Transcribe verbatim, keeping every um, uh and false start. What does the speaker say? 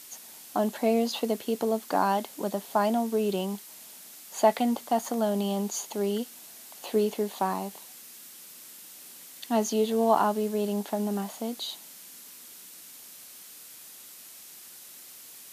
on prayers for the people of God with a final reading, Second Thessalonians three, three through five. As usual, I'll be reading from the Message.